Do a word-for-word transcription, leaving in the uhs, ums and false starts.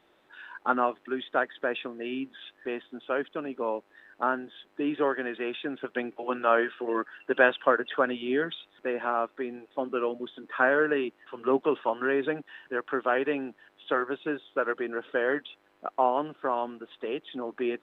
and of BlueStack Special Needs based in South Donegal. And these organisations have been going now for the best part of twenty years. They have been funded almost entirely from local fundraising. They're providing services that are being referred on from the States, you know, be it